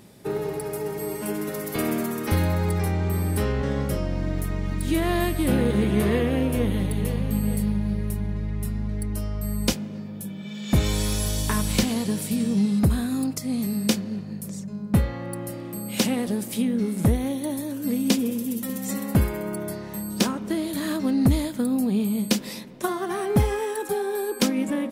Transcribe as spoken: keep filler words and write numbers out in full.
Yeah, yeah, yeah, yeah. I've had a few mountains, had a few valleys, thought that I would never win, thought I'd never breathe again.